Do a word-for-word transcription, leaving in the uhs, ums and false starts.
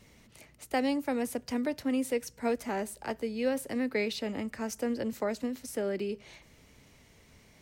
stemming from a September twenty-sixth protest at the U S Immigration and Customs Enforcement Facility